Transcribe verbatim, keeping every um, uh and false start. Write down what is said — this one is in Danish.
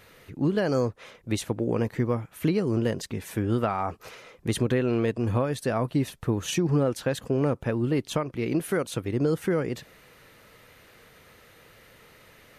i udlandet, hvis forbrugerne køber flere udenlandske fødevarer. Hvis modellen med den højeste afgift på syv hundrede og halvtreds kroner per udledt ton bliver indført, så vil det medføre et